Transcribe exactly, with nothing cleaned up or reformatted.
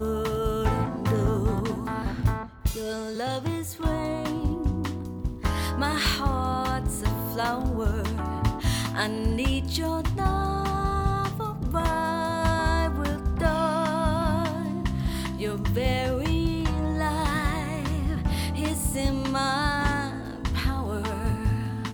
Your love is rain, my heart's a flower. I need your love or I will die. Your very life is in my